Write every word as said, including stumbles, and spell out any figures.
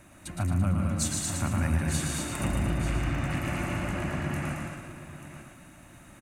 and moments that made us.